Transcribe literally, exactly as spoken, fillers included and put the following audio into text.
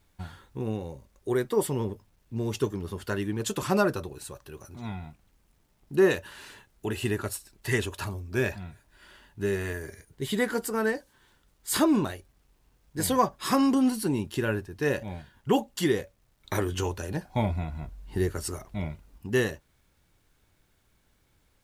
うん、もう俺とそのもう一組のその二人組はちょっと離れたところで座ってる感じ、うん、で俺ヒレカツ定食頼んで、うん、で, でヒレカツがねさんまいでそれが半分ずつに切られてて、うん、ろっ切れある状態ね、うんうんうん、ヒレカツが、うん、で